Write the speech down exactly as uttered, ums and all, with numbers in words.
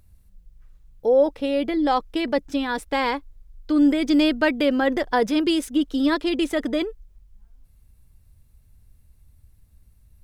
ओह् खेढ लौह्के बच्चें आस्तै ऐ। तुं'दे जनेहे बड्डे मर्द अजें बी इसगी कि'यां खेढी सकदे न?